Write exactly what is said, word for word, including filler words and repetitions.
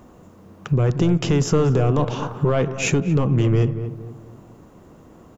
But I think cases that are not right should not be made.